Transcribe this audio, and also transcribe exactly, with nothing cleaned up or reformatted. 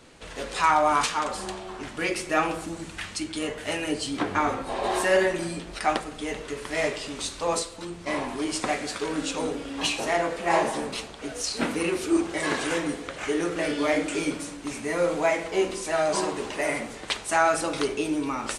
the powerhouse. It breaks down food to get energy out. Suddenly, can't forget the vacuum. Stores food and waste like a storage hole. Cytoplasm, it's very fruit and jelly. They look like white eggs. It's the white egg cells of the plant, cells of the animals.